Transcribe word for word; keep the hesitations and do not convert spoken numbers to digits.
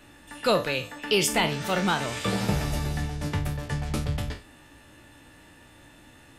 COPE. Estar informado.